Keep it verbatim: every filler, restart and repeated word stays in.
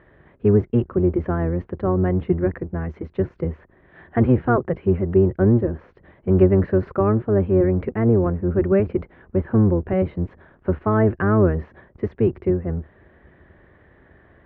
He was equally desirous that all men should recognize his justice, and he felt that he had been unjust in giving so scornful a hearing to anyone who had waited with humble patience for five hours to speak to him.